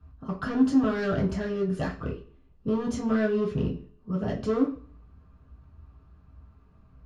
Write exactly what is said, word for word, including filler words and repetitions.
I'll come tomorrow and tell you exactly. Maybe tomorrow evening. Will that do?"